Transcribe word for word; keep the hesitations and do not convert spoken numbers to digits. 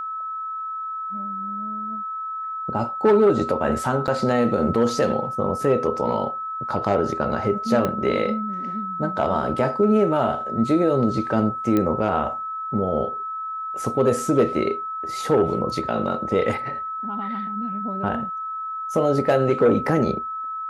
へー。学校行事とかに参加しない分、どうしてもその生徒との関わる時間が減っちゃうんで、うんうんうんうん、なんかまあ逆に言えば、授業の時間っていうのが、もうそこで全て勝負の時間なんで、ああ、なるほど。はい。その時間でこういかに